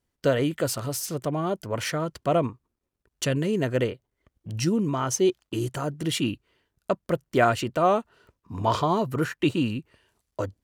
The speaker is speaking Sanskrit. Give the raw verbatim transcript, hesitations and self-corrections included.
उत्तरैकसहस्रतमात् वर्षात् परं चेन्नैनगरे जून् मासे एतादृशी अप्रत्याशिता महावृष्टिः